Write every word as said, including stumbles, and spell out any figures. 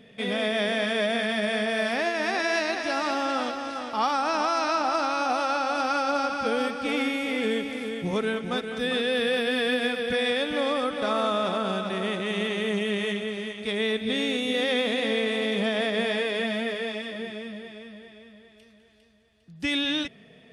हुर्मत पे लौटाने के लिए है दिल